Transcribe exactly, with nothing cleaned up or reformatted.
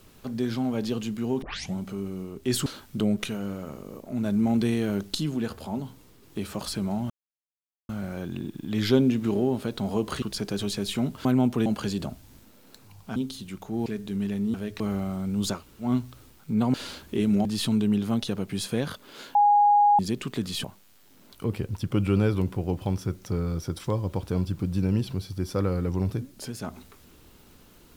Des gens, on va dire, du bureau qui sont un peu essoufflés. Donc, euh, on a demandé euh, qui voulait reprendre. Et forcément, euh, les jeunes du bureau, en fait, ont repris toute cette association, normalement pour les présidents. Qui, du coup, l'aide de Mélanie, avec, euh, nous a rejoint normal. Et moi, l'édition de deux mille vingt qui n'a pas pu se faire, organisé toute l'édition. Ok, un petit peu de jeunesse, donc pour reprendre cette, euh, cette foire, apporter un petit peu de dynamisme, c'était ça la, la volonté ? C'est ça.